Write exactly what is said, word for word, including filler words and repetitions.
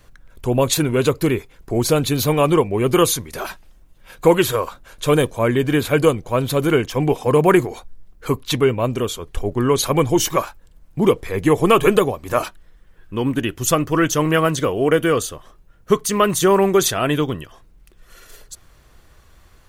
도망친 왜적들이 보산 진성 안으로 모여들었습니다. 거기서 전에 관리들이 살던 관사들을 전부 헐어버리고 흙집을 만들어서 도굴로 삼은 호수가 무려 백여 호나 된다고 합니다. 놈들이 부산포를 정명한 지가 오래되어서 흙집만 지어놓은 것이 아니더군요.